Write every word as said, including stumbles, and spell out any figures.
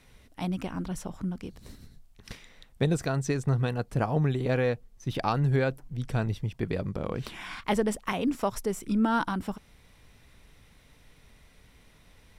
einige andere Sachen noch gibt. Wenn das Ganze jetzt nach meiner Traumlehre sich anhört, wie kann ich mich bewerben bei euch? Also das Einfachste ist immer einfach